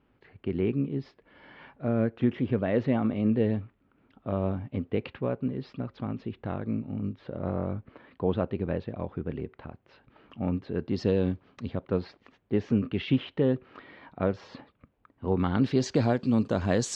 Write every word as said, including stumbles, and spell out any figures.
gelegen ist, äh, glücklicherweise am Ende äh, entdeckt worden ist nach zwanzig Tagen und äh, großartigerweise auch überlebt hat. Und äh, diese, ich habe das dessen Geschichte als Roman festgehalten und da heißt